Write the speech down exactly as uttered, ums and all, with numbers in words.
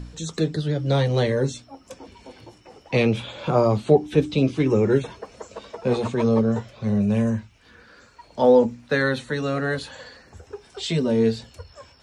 which is good because we have nine layers and uh, four, fifteen freeloaders. There's a freeloader there and there. All up there is freeloaders. She lays